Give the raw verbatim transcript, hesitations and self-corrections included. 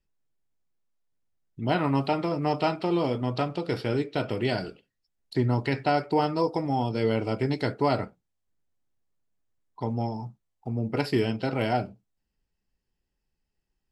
Bueno, no tanto, no tanto lo, no tanto que sea dictatorial, sino que está actuando como de verdad tiene que actuar, como, como un presidente real.